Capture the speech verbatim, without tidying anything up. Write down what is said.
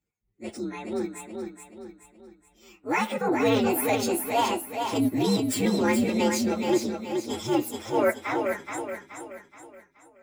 licking my wounds. Lack of awareness such as that can lead to one-dimensional vision and hence poor outcomes.